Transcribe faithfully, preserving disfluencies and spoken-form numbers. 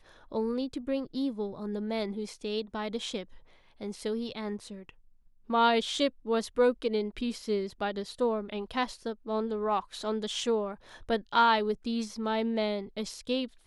only to bring evil on the men who stayed by the ship. And so he answered, My ship was broken in pieces by the storm and cast up on the rocks on the shore, but I with these my men escaped